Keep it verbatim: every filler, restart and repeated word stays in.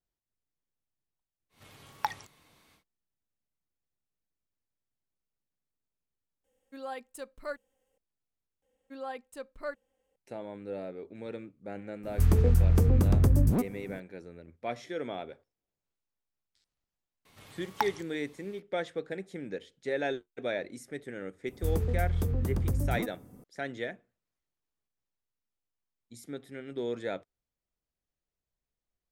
You like to per You like to per Tamamdır abi. Umarım benden daha güzel yaparsın da yemeği ben kazanırım. Başlıyorum abi. Türkiye Cumhuriyeti'nin ilk başbakanı kimdir? Celal Bayar, İsmet İnönü, Fethi Okyar, Refik Saydam. Sence? İsmet İnönü doğru cevap.